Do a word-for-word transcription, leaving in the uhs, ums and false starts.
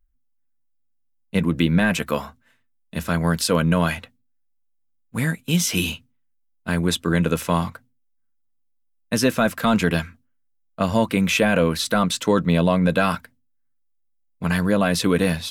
It would be magical, if I weren't so annoyed. Where is he? I whisper into the fog. As if I've conjured him, a hulking shadow stomps toward me along the dock. When I realize who it is,